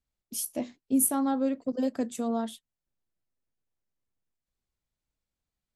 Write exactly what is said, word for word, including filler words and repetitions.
İşte insanlar böyle kolaya kaçıyorlar.